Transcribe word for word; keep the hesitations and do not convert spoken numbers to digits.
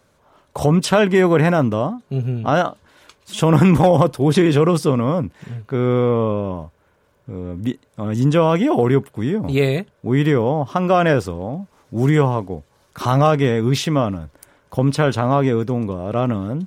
검찰 개혁을 해난다. 음흠. 아, 저는 뭐 도저히 저로서는 음. 그, 그 미, 어, 인정하기 어렵고요. 예. 오히려 한간에서 우려하고 강하게 의심하는 검찰 장악의 의도인가라는